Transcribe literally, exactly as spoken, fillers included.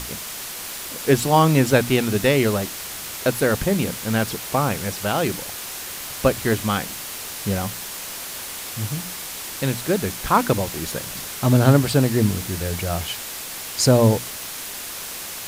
As long as at the end of the day you're like, that's their opinion, and that's fine, that's valuable. But here's mine, you know? Mm-hmm. And it's good to talk about these things. I'm in one hundred percent agreement with you there, Josh. So